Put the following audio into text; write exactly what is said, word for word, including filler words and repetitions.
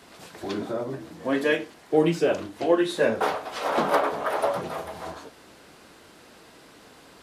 Forty-seven. What do you take? Forty-seven. Forty-seven.